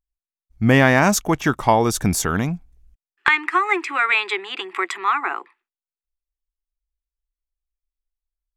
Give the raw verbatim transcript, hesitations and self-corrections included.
May I ask what your call is concerning? I'm calling to arrange a meeting for tomorrow.